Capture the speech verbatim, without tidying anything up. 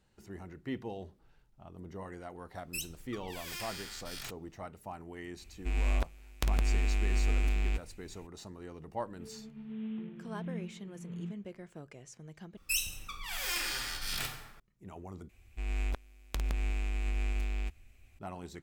three hundred people. Uh, the majority of that work happens in the field on the project site, so we tried to find ways to uh, find safe space so that we could give that space over to some of the other departments. Collaboration was an even bigger focus when the company... You know, one of the... Not only is it